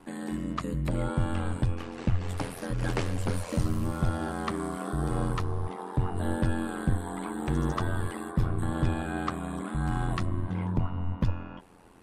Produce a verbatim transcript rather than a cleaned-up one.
Même que toi, je te fais la même chose que moi.